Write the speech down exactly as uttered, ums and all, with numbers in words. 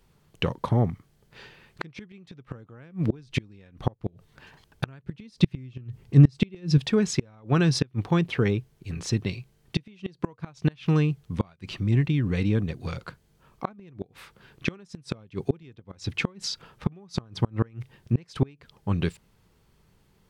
dot com. Contributing to the program was Julianne Popple, and I produced Diffusion in the studios of two S C R one oh seven point three in Sydney. Diffusion is broadcast nationally via the Community Radio Network. I'm Ian Wolfe. Join us inside your audio device of choice for more science wondering next week on Diffusion.